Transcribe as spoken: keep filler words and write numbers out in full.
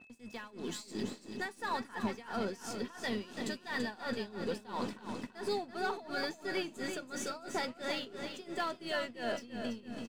是加五十，那哨塔才加二十，它等于就占了二点五个哨塔。但是我不知道我们的势力值什么时候才可以建造第二个基地。